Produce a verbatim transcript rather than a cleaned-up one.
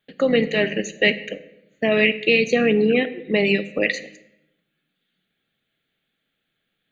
¿Qué comentó al respecto? Saber que ella venía me dio fuerzas.